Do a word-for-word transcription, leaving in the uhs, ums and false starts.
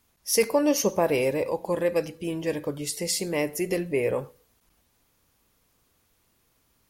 Secondo il suo parere occorreva dipingere con gli stessi mezzi del vero.